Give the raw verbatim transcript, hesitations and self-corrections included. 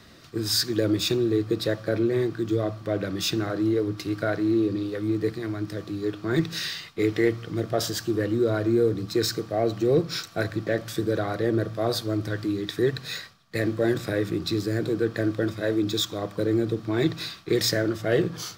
इसकी डायमेंशन लेके चेक कर लें कि जो आपके पास डायमेंशन आ रही है वो ठीक आ रही है या नहीं। अब ये देखें one thirty eight point eight eight मेरे पास इसकी वैल्यू आ रही है और नीचे इसके पास जो आर्किटेक्ट फिगर आ रहे हैं मेरे पास one thirty eight feet ten point five inches हैं। तो इधर टेन पॉइंट फाइव इंचज़ को आप करेंगे तो पॉइंट एट सेवन फाइव